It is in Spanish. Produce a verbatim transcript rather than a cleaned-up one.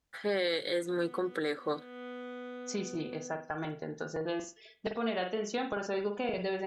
que es muy complejo. Sí, sí, exactamente. Entonces es de poner atención, por eso digo que de vez en